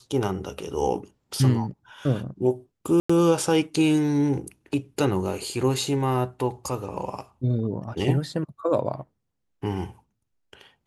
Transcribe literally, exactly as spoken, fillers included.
きなんだけど、その、うん。そうなの。僕は最近行ったのが広島と香川うん。あ、ね。広島、香川。うん。